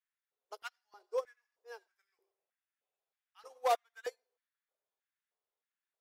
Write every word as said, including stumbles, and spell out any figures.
dhaqan waan doonayno inaan bedelno anigu waa bedelay